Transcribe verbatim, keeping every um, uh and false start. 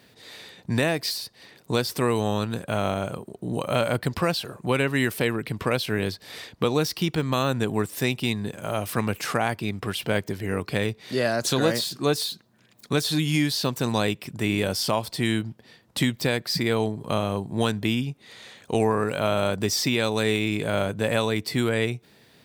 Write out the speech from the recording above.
Next, let's throw on uh, a compressor, whatever your favorite compressor is. But let's keep in mind that we're thinking uh, from a tracking perspective here, okay? Yeah, that's so right. let's let's let's use something like the uh, Softube TubeTech C L one B or uh, the C L A, uh, the L A two A.